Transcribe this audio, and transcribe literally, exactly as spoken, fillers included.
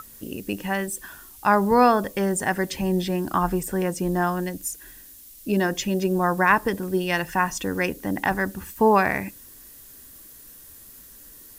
because our world is ever changing, obviously, as you know, and it's, you know, changing more rapidly at a faster rate than ever before.